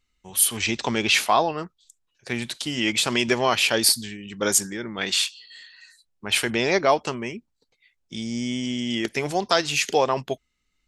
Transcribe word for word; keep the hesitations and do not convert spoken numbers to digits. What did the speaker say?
o sujeito como eles falam, né? Acredito que eles também devam achar isso de, de brasileiro, mas, mas foi bem legal também. E eu tenho vontade de explorar um pouco